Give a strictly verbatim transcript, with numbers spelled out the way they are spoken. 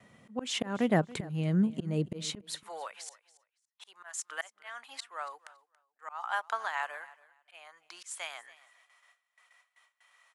was shouted up to him in a bishop's voice. He must let down his rope, draw up a ladder, and descend.